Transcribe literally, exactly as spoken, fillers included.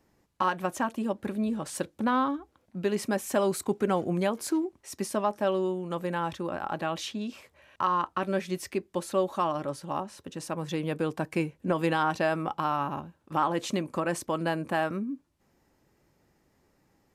A dvacátého prvního srpna byli jsme s celou skupinou umělců, spisovatelů, novinářů a, a dalších. A Arnošt vždycky poslouchal rozhlas, protože samozřejmě byl taky novinářem a válečným korespondentem.